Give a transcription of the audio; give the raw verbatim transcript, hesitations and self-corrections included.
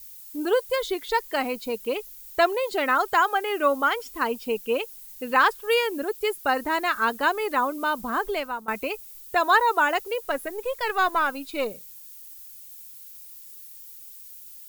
નૃત્ય શિક્ષક કહે છે કે, તમને જણાવતાં મને રોમાંચ થાય છે કે રાષ્ટ્રીય નૃત્ય સ્પર્ધાના આગામી રાઉન્ડમાં ભાગ લેવા માટે તમારા બાળકની પસંદગી કરવામાં આવી છે.